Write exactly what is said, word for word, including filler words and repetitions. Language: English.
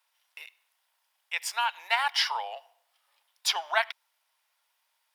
it's not natural to recognize